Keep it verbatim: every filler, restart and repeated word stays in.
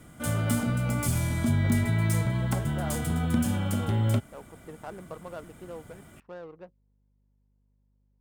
لو كنت متعلم برمجة قبل كده وبعدت شوية ورجعت